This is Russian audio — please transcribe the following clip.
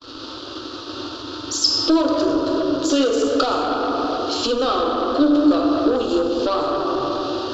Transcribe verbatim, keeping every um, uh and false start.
Спортинг ЦСКА. Финал Кубка УЕФА.